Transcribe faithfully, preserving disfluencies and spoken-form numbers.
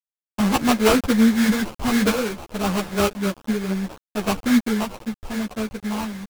I have loads of easy ten days, but I have hurt your feelings, as I think you must be penetrated mine.